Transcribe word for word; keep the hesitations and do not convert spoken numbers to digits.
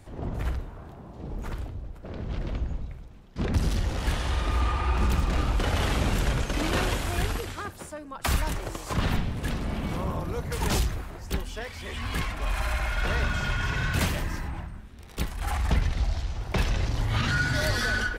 So much blood in this. Oh, look at me. Still sexy. Yes.